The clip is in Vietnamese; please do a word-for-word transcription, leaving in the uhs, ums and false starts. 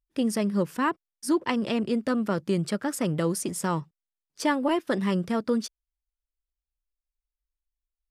kinh doanh hợp pháp, giúp anh em yên tâm vào tiền cho các sảnh đấu xịn sò. Trang web vận hành theo tôn